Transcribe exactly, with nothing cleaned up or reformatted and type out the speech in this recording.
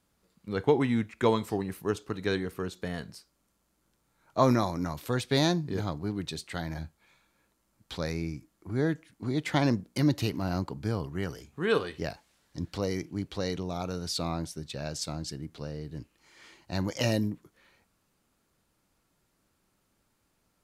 Like, what were you going for when you first put together your first bands? Oh, no, no. First band? Yeah. No, we were just trying to play. We were, we were trying to imitate my Uncle Bill, really. Really? Yeah. And play. We played a lot of the songs, the jazz songs that he played. And, and, and